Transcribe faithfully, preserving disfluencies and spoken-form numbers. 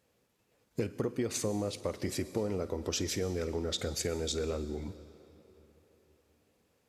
El propio Thomas participó en la composición de algunas canciones del álbum.